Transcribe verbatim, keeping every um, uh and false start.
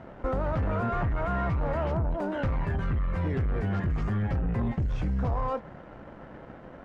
Here it is. She called.